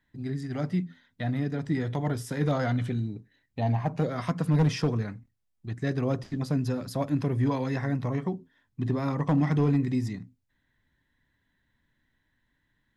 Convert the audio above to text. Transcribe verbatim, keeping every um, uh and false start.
انجليزي دلوقتي. يعني هي دلوقتي يعتبر السائده يعني في ال... يعني حتى حتى في مجال الشغل يعني. بتلاقي دلوقتي مثلا ز- سواء انترفيو او اي حاجه انت رايحه، بتبقى رقم واحد هو الانجليزي يعني.